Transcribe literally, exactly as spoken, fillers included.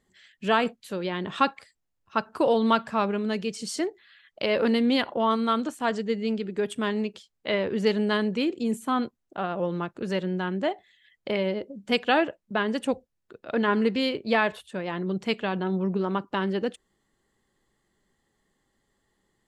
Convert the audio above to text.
right to yani hak hakkı olmak kavramına geçişin e, önemi o anlamda sadece dediğin gibi göçmenlik e, üzerinden değil, insan e, olmak üzerinden de e, tekrar bence çok önemli bir yer tutuyor. Yani bunu tekrardan vurgulamak bence de çok